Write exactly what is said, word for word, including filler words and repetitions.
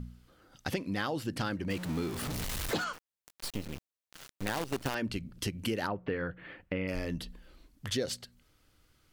I think now's the time to make a move. Excuse me. Now's the time to to get out there and just